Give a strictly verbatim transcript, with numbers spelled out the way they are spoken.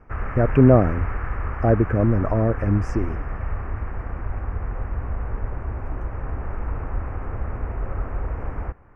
Chapter nine. I Become an R M C.